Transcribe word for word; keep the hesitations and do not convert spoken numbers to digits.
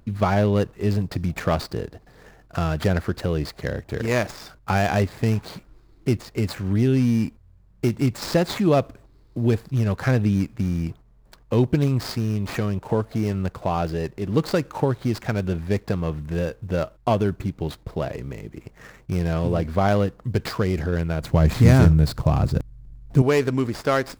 Violet isn't to be trusted. Uh, Jennifer Tilly's character. Yes. I, I think it's it's really it, it sets you up with, you know, kind of the the opening scene showing Corky in the closet. It looks like Corky is kind of the victim of the the other people's play, maybe. You know, like Violet betrayed her and that's why she's yeah. in this closet. The way the movie starts,